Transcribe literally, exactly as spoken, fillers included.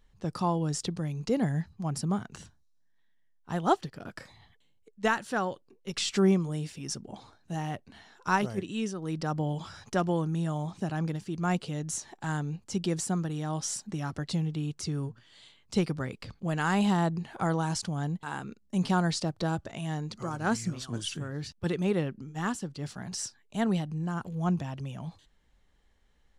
The call was to bring dinner once a month. I love to cook. That felt extremely feasible, that I right. could easily double double a meal that I'm going to feed my kids um, to give somebody else the opportunity to take a break. When I had our last one, um, Encounter stepped up and brought oh, us meals, meals first, but it made a massive difference. And we had not one bad meal.